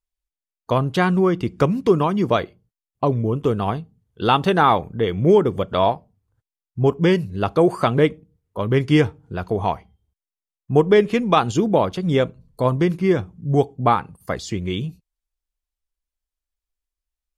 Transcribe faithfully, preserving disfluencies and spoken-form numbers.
Còn cha nuôi thì cấm tôi nói như vậy. Ông muốn tôi nói làm thế nào để mua được vật đó. Một bên là câu khẳng định, còn bên kia là câu hỏi. Một bên khiến bạn rũ bỏ trách nhiệm, còn bên kia buộc bạn phải suy nghĩ.